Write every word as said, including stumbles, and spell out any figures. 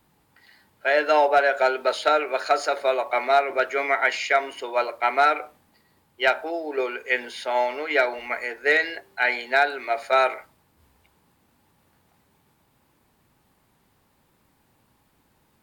فَاِذَا بَرِقَ الْبَصَرُ وَخَسَفَ الْقَمَرُ وَجُمِعَ الشَّمْسُ وَالْقَمَرُ يَقُولُ الْاِنْسَانُ يَوْمَئِذٍ اَيْنَ الْمَفَرُ.